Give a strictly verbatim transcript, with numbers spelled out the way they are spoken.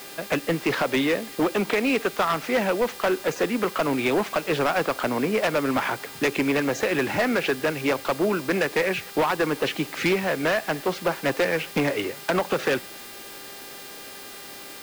الانتخابية وإمكانية الطعن فيها وفق الأساليب القانونية وفق الإجراءات القانونية أمام المحاكم، لكن من المسائل الهامة جدا هي القبول بالنتائج وعدم التشكيك فيها ما أن تصبح نتائج نهائية. النقطة الثالثة